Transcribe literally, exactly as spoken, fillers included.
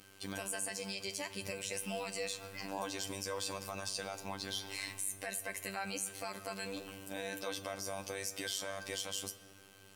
To w zasadzie nie dzieciaki, to już jest młodzież. Młodzież między osiem a dwanaście lat, młodzież. Z perspektywami sportowymi? Yy, dość bardzo, to jest pierwsza, pierwsza szóstka.